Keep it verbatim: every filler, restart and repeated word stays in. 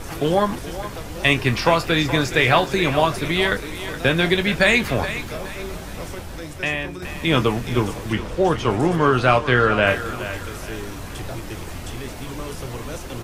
form and can trust that he's going to stay healthy and wants to be here, then they're going to be paying for him. And, you know, the, the reports or rumors out there that